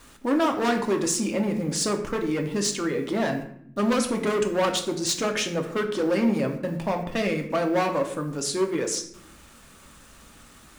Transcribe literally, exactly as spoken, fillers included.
We're not likely to see anything so pretty in history again, unless we go to watch the destruction of Herculaneum and Pompeii by lava from Vesuvius.